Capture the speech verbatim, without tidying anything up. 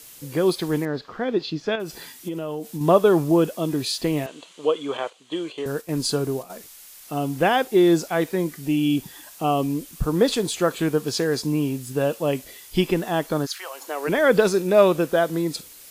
goes to Rhaenyra's credit, she says, you know, Mother would understand what you have to do here, and so do I. Um, that is, I think, the um, permission structure that Viserys needs, that, like, he can act on his feelings. Now, Rhaenyra doesn't know that that means